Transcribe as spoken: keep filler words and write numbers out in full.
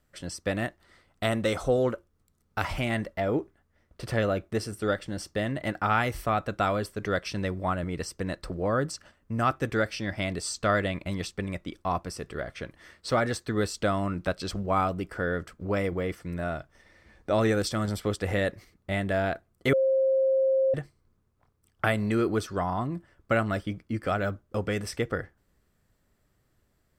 to spin it, and they hold a hand out to tell you, like, this is the direction to spin, and I thought that that was the direction they wanted me to spin it towards, not the direction your hand is starting, and you're spinning it the opposite direction. So I just threw a stone that just wildly curved way away from the all the other stones I'm supposed to hit, and uh, it I knew it was wrong, but I'm like, you, you gotta obey the skipper.